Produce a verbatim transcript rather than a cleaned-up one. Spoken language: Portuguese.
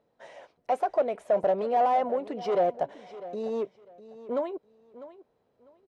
Essa conexão, para mim, ela é muito direta. E não importa.